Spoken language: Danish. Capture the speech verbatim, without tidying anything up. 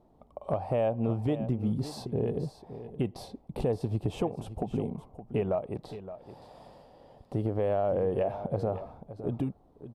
at have nødvendigvis øh, et klassifikationsproblem, eller et, det kan være, øh, ja, altså, du,